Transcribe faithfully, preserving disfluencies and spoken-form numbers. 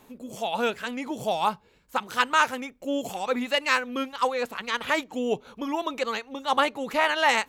กูขอเถอะครั้งนี้กูขอสำคัญมากครั้งนี้กูขอไปพรีเซนต์งานมึงเอาเอกสารงานให้กูมึงรู้ว่ามึงเก็บตรงไหนมึงเอามาให้กูแค่นั้นแหละ